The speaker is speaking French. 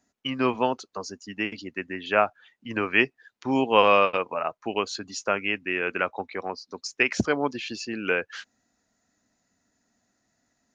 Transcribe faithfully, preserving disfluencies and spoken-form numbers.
innovante dans cette idée qui était déjà innovée pour, euh, voilà, pour se distinguer des, de la concurrence. Donc, c'était extrêmement difficile